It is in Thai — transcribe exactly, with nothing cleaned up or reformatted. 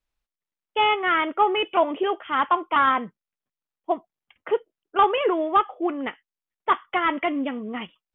แก้งานก็ไม่ตรงที่ลูกค้าต้องการผมคือเราไม่รู้ว่าคุณน่ะจัดการกันยังไง